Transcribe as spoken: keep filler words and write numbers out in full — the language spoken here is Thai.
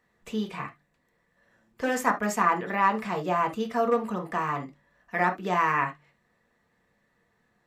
ที่ค่ะโทรศัพท์ประสานร้านขายยาที่เข้าร่วมโครงการรับยา